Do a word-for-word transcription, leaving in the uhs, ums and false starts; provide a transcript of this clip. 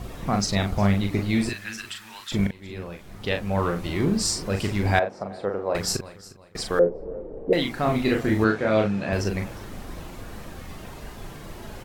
Amazon standpoint, you could use it as a tool to maybe like get more reviews. Like if you had some sort of like place where, yeah, you come, you get a free workout, and as an